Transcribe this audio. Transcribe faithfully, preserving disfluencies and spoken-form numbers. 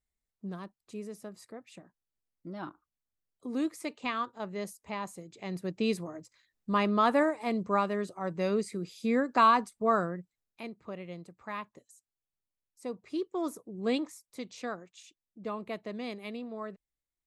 not Jesus of Scripture. No. Luke's account of this passage ends with these words: my mother and brothers are those who hear God's word and put it into practice. So people's links to church don't get them in any more